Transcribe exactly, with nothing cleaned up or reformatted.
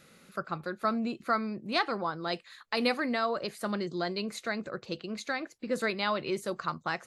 for comfort from the from the other one. Like, I never know if someone is lending strength or taking strength, because right now it is so complex